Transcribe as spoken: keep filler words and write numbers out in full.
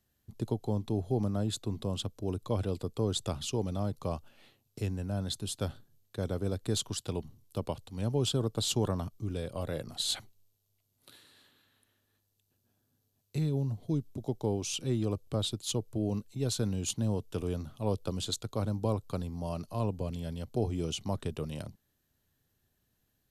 Parlamentti kokoontuu huomenna istuntoonsa puoli kahdelta toista Suomen aikaa. Ennen äänestystä käydään vielä keskustelu. Tapahtumia voi seurata suorana Yle Areenassa. E U:n huippukokous ei ole päässyt sopuun jäsenyysneuvottelujen aloittamisesta kahden Balkanin maan Albanian ja Pohjois-Makedonian